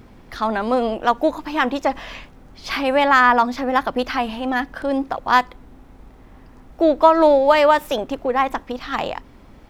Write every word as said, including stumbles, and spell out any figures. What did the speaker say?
เขานะมึงเรากูก็พยายามที่จะใช้เวลาลองใช้เวลากับพี่ไทยให้มากขึ้นแต่ว่ากูก็รู้ไว้ว่าสิ่งที่กูได้จากพี่ไทยอ่ะ